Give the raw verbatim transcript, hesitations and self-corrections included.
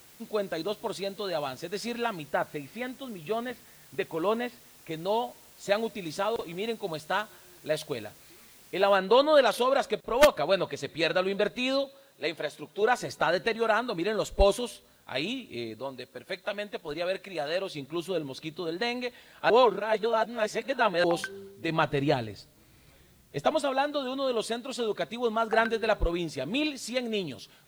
cincuenta y dos por ciento de avance, es decir, la mitad, seiscientos millones de colones que no se han utilizado, y miren cómo está la escuela. El abandono de las obras que provoca, bueno, que se pierda lo invertido, la infraestructura se está deteriorando, miren los pozos ahí, eh, donde perfectamente podría haber criaderos incluso del mosquito del dengue, de materiales. Estamos hablando de uno de los centros educativos más grandes de la provincia, mil cien niños,